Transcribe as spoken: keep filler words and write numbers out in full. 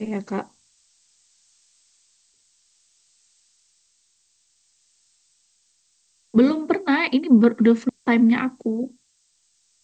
Ya Kak. Belum pernah, ini ber- the first time-nya aku.